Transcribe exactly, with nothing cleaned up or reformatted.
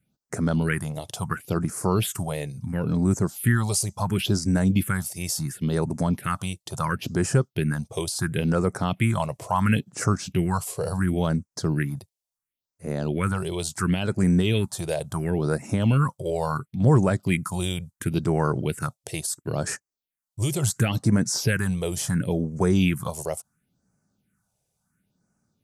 commemorating October thirty-first, when Martin Luther fearlessly published his ninety-five Theses, mailed one copy to the Archbishop, and then posted another copy on a prominent church door for everyone to read. And whether it was dramatically nailed to that door with a hammer or more likely glued to the door with a paste brush, Luther's document set in motion a wave of reform.